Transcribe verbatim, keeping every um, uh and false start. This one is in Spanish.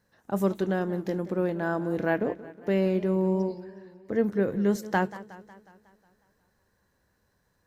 Afortunadamente no probé nada muy raro, pero, por ejemplo, los tacos